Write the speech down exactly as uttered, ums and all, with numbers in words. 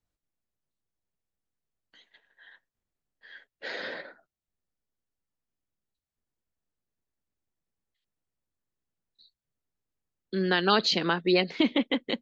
Una noche más bien.